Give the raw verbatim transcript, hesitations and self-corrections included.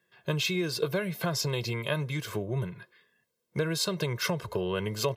and she is a very fascinating and beautiful woman. There is something tropical and exotic